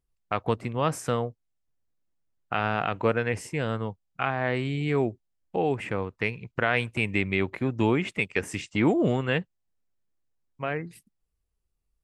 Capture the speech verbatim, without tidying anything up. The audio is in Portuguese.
a continuação, a- agora nesse ano. Aí eu, poxa, eu tenho, pra entender meio que o dois tem que assistir o um, né? Mas